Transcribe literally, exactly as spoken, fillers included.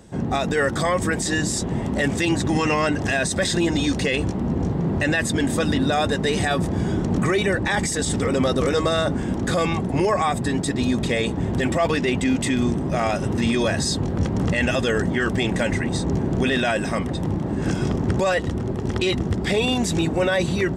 Uh, there are conferences and things going on, uh, especially in the U K, and that's min fadlillah, that they have greater access to the ulama. The ulama come more often to the U K than probably they do to uh, the U S and other European countries. Walillah alhamd. But it pains me when I hear